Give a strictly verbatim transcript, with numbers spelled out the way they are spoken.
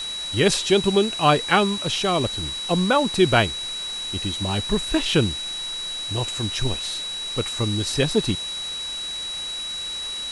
Yes, gentlemen, I am a charlatan, a mountebank. It is my profession, not from choice, but from necessity.